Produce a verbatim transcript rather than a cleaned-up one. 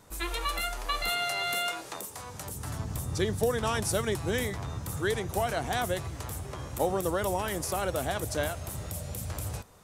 Team forty-nine seventy-three creating quite a havoc over in the Red Alliance side of the habitat.